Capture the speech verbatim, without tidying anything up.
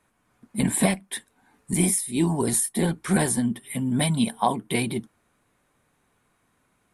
In fact, this view is still present in many outdated